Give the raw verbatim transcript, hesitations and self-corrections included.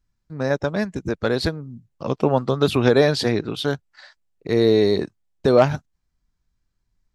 inmediatamente, te parecen otro montón de sugerencias y entonces eh, te vas